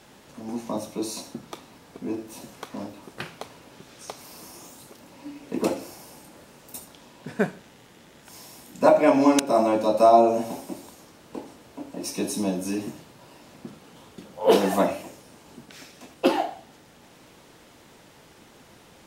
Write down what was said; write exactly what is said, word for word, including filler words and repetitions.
Move mass plus width and écoute. D'après moi, tu en as un total, avec ce que tu me dis, de vingt.